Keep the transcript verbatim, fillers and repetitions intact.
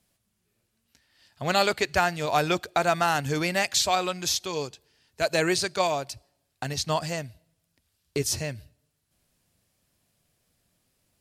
And when I look at Daniel, I look at a man who in exile understood that there is a God and it's not him, it's him.